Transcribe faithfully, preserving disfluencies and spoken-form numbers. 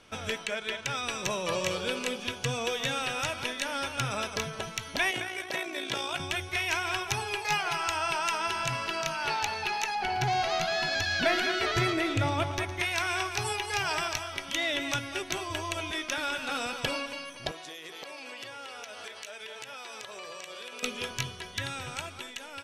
करना और मुझको याद आना दो, मैं एक दिन लौट के आऊंगा, मैं एक दिन लौट के आऊंगा, ये मत भूल जाना तुम, मुझे तुम याद करना और मुझको